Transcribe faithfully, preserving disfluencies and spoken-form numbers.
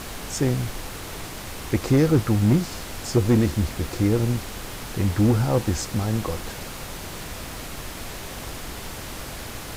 zehn. Bekehre du mich, so will ich mich bekehren, denn du, Herr, bist mein Gott.